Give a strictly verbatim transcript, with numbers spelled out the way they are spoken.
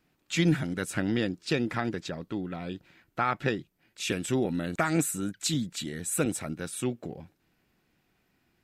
均衡的层面、健康的角度来搭配，选出我们当时季节盛产的蔬果。